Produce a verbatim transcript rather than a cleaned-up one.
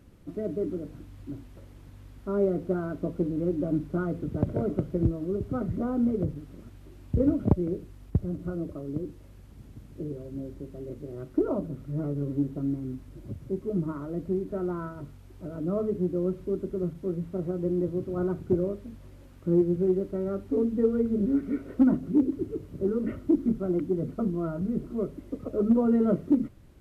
היה תוך כדי גם צייט und da Poet of the Novel, was da Mädels war. Dennoch sie, dann kann auch lebt, ich habe mir gesagt, dass er Knopf gesagt hat, wie kann man. Ich komme alle, tut alla, alla nove che devo ascoltare che lo sposo sta facendo foto alla pilota, poi vedo che ha tutte voi e lui si fa le chiede fa buona, mi scusa, non vuole la